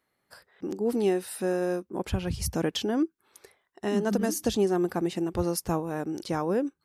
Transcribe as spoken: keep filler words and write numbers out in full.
głównie w obszarze historycznym. Natomiast mhm. też nie zamykamy się na pozostałe działy.